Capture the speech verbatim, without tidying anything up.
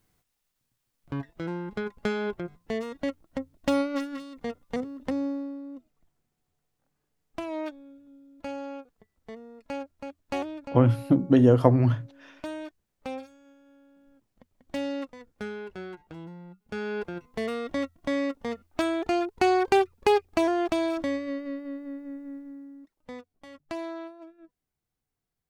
Ôi, bây giờ không.